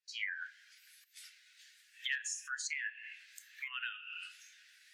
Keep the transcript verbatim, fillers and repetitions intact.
here. Yes, firsthand. Come on up.